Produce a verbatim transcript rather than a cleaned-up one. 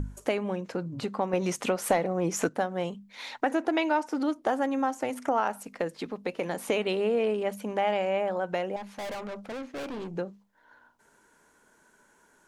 Gostei muito de como eles trouxeram isso também. Mas eu também gosto do- das animações clássicas, tipo Pequena Sereia, Cinderela, Bela e a Fera é o meu preferido.